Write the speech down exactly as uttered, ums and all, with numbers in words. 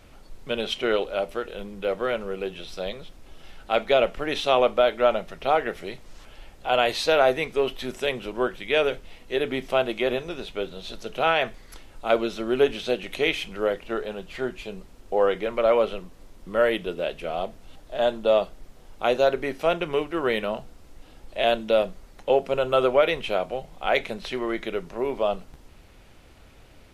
ministerial effort, endeavor, and religious things. I've got a pretty solid background in photography. And I said I think those two things would work together. It'd be fun to get into this business. At the time, I was the religious education director in a church in Oregon, but I wasn't married to that job. And uh, I thought it'd be fun to move to Reno and uh, open another wedding chapel. I can see where we could improve on